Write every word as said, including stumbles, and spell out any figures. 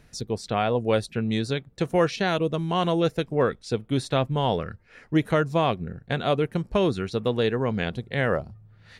classical style of Western music to foreshadow the monolithic works of Gustav Mahler, Richard Wagner, and other composers of the later Romantic era.